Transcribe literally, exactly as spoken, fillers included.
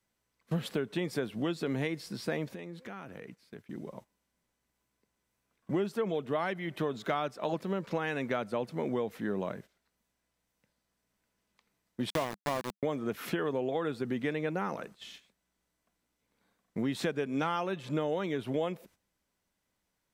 Verse thirteen says, wisdom hates the same things God hates, if you will. Wisdom will drive you towards God's ultimate plan and God's ultimate will for your life. We saw in Proverbs one that the fear of the Lord is the beginning of knowledge. We said that knowledge, knowing, is one thing.